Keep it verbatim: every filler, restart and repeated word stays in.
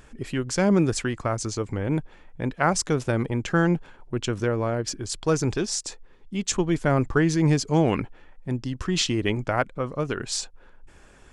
If you examine the three classes of men, and ask of them in turn which of their lives is pleasantest, each will be found praising his own, and depreciating that of others.